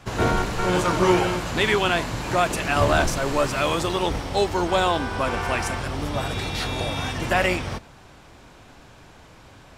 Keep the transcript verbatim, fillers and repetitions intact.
There's a rule. Maybe when I got to L S, I was I was a little overwhelmed by the place. I got a little out of control. But that ain't